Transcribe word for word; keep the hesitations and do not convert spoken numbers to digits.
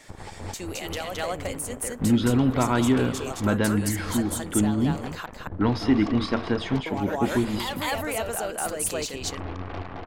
Nous allons par ailleurs, Madame Dufour-Tonini, lancer des concertations sur vos propositions.